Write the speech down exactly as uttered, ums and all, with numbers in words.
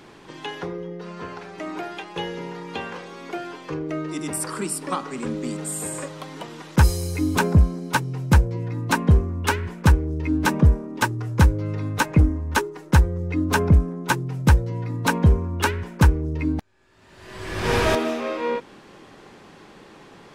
It's Chris Poppin' Beats.